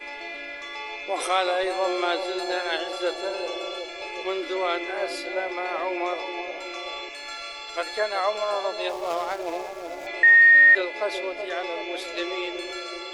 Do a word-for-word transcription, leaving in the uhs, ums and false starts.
وقال أيضا ما زلنا أعزة منذ أن أسلم عمر. قد كان عمر رضي الله عنه ضد القسوة على المسلمين